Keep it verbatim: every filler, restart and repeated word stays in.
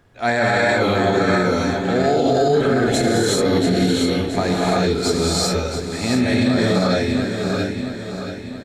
I have a older system, handmade by